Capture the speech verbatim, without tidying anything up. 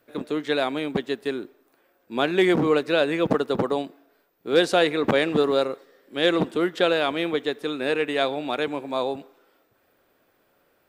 தொழிற்சாலை அமையும் பட்சத்தில் மல்லிகைப்பூ விளைச்சல் அதிகப்படுத்தப்படும், விவசாயிகள் பயன்பெறுவர். மேலும் தொழிற்சாலை அமையும் பட்சத்தில் நேரடியாகவும் மறைமுகமாகவும்